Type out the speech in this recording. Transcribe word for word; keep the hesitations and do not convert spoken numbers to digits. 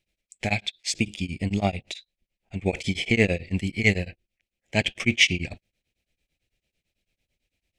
That speak ye in light, and what ye hear in the ear, that preach ye